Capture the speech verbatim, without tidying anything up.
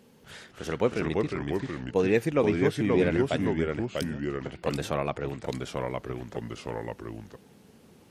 Pues se lo puede permitir. Se lo puede permitir. Podría decir lo mismo si viviera en España. Responde solo a la pregunta. Responde solo a la pregunta. Responde solo a la pregunta.